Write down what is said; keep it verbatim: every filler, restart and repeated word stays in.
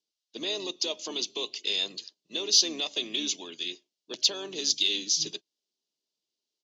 The man looked up from his book and, noticing nothing newsworthy, returned his gaze to the